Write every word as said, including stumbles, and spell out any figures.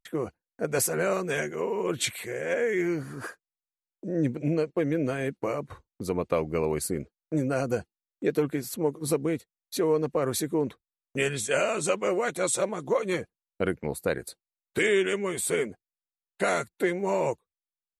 да соленый огурчик, эх, не напоминай, пап», — замотал головой сын. «Не надо, я только смог забыть всего на пару секунд». «Нельзя забывать о самогоне», — рыкнул старец. «Ты ли мой сын? Как ты мог?»